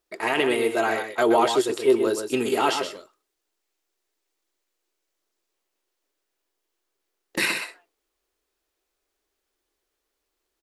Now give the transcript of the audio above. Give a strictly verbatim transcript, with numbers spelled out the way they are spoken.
anime that I, I watched as a kid was Inuyasha.